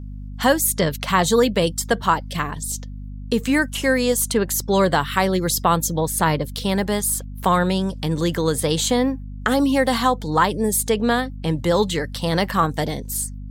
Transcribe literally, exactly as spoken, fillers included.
host of Casually Baked the podcast. If you're curious to explore the highly responsible side of cannabis, farming, and legalization, I'm here to help lighten the stigma and build your canna confidence.